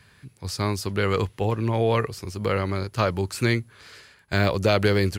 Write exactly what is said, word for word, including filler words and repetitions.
Och sen så blev jag uppehåll några år och sen så började jag med thaiboxning. Eh, och där blev jag